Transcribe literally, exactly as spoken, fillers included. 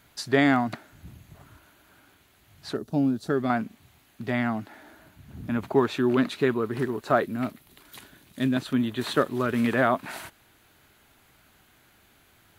It's down. Start pulling the turbine down. And of course your winch cable over here will tighten up. And that's when you just start letting it out.